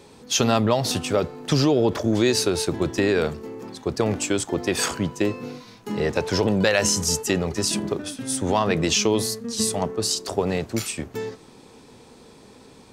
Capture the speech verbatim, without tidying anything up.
Chenin blanc, si tu vas toujours retrouver ce, ce, côté, euh, ce côté onctueux, ce côté fruité. Et tu as toujours une belle acidité. Donc tu es souvent avec des choses qui sont un peu citronnées et tout. Tu,